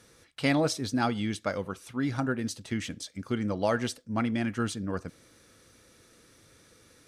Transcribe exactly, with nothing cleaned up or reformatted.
Canalys is now used by over three hundred institutions, including the largest money managers in North America.